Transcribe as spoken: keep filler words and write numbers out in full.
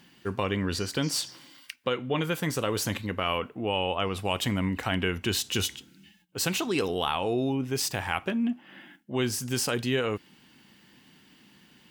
their budding resistance. But one of the things that I was thinking about while I was watching them kind of just just essentially allow this to happen was this idea of